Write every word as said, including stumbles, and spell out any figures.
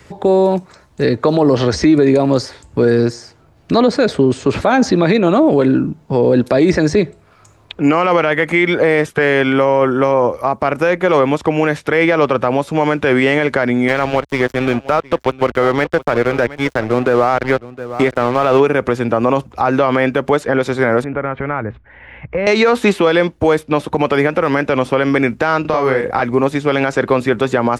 poco, eh, cómo los recibe, digamos, pues, no lo sé, sus, sus fans, imagino, ¿no? O el, o el país en sí. No, la verdad que aquí, este, lo, lo, aparte de que lo vemos como una estrella, lo tratamos sumamente bien, el cariño y el amor sigue siendo intacto, pues porque obviamente salieron de aquí, salieron de barrio y están dando la dura y representándonos arduamente, pues, en los escenarios internacionales. Ellos sí suelen, pues, no, como te dije anteriormente, no suelen venir tanto, a ver, algunos sí suelen hacer conciertos ya más